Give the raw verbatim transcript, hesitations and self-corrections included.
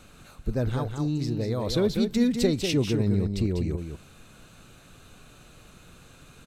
but then how, how easy they are. So if you do take sugar in your tea or your